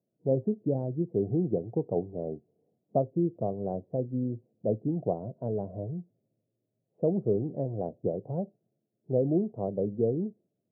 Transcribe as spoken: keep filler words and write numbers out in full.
Ngài xuất gia dưới sự hướng dẫn của cậu Ngài, và khi còn là sa di đã chứng quả A-la-hán. Sống hưởng an lạc giải thoát, Ngài muốn thọ đại giới